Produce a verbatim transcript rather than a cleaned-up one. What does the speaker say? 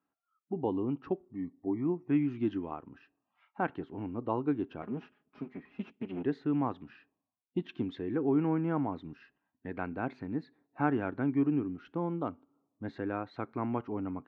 Bu balığın çok büyük boyu ve yüzgeci varmış. Herkes onunla dalga geçermiş çünkü hiçbir yere sığmazmış. Hiç kimseyle oyun oynayamazmış. Neden derseniz her yerden görünürmüş de ondan. Mesela saklambaç oynamak